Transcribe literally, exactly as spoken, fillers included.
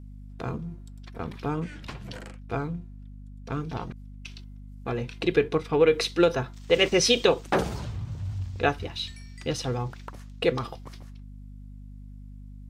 Pam, pam, pam, pam, pam, pam. Vale, Creeper, por favor, explota. ¡Te necesito! Gracias, me has salvado. Qué majo.